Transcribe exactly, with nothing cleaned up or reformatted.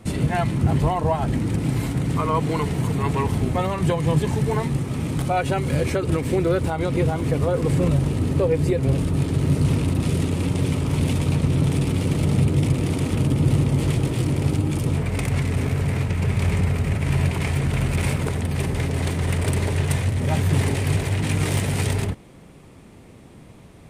هنا امتحان راحت حالا بونم خودم بالا خوب من هم جام شناسی خوب بونم بعدشم شد لفون داده تعمیرات یه تعمیر کرد لفونه تا حفظیت بره